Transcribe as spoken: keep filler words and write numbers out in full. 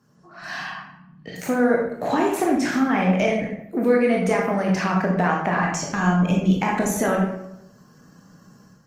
For quite some time, and we're going to definitely talk about that um, in the episode.